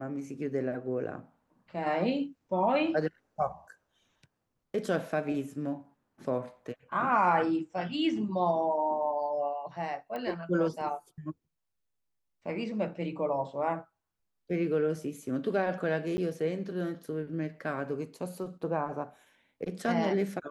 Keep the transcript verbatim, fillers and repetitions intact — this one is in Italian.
ma mi si chiude la gola. Ok, poi? Vado in shock. E c'ho il favismo forte, Ah, il favismo. Eh, quella è una cosa. pericolosissimo, Favismo è pericoloso, eh. pericolosissimo. Tu calcola che io se entro nel supermercato che c'ho sotto casa e c'hanno Eh, le fasce